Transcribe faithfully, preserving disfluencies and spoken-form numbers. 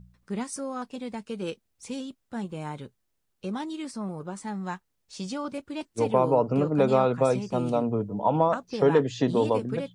グラスを開けるだけで精一杯である。エマニルソンおばさんは市場でプレッツェルをYok abi adını bile galiba ilk senden duydum ama şöyle bir şey de olabilir.